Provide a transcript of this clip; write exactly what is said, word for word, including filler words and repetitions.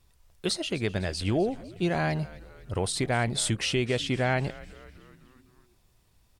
Összességében ez jó irány, rossz irány, szükséges irány.